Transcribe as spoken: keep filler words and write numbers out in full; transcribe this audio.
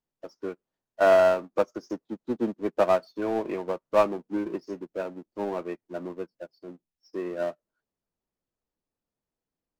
parce que, euh, parce que c'est tout- toute une préparation et on va pas non plus essayer de perdre du temps avec la mauvaise personne. C'est, euh,